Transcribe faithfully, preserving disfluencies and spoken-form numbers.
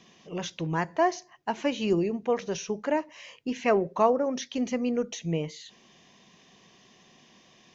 Les tomates, afegiu-hi un pols de sucre i feu-ho coure uns quinze minuts més.